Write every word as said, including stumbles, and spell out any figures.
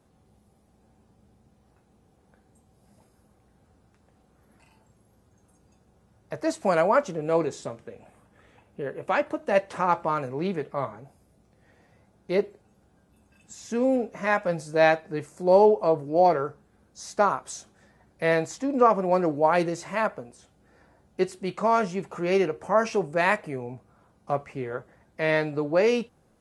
At this point, I want you to notice something. Here, if I put that top on and leave it on, it soon happens that the flow of water stops. And students often wonder why this happens. It's because you've created a partial vacuum up here, and the way